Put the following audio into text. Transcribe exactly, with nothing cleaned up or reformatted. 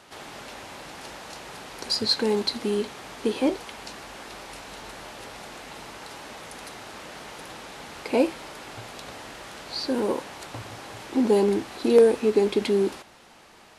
This is going to be the head. Okay, so then here you're going to do